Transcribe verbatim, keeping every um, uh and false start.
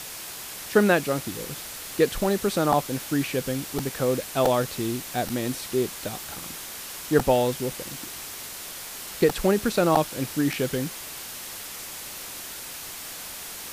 Trim that junk of yours. Get twenty percent off and free shipping with the code L R T at manscaped dot com. Your balls will thank you. Get twenty percent off and free shipping